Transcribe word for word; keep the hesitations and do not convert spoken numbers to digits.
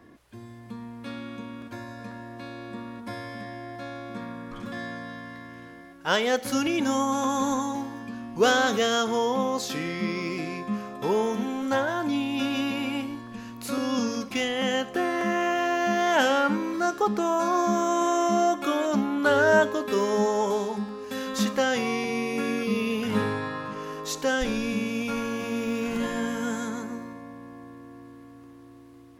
操りの我が星女につけてあんなことこんなことしたいしたい